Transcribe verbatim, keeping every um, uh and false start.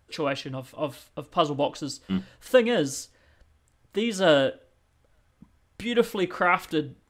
situation of, of, of puzzle boxes. Mm. Thing is, these are beautifully crafted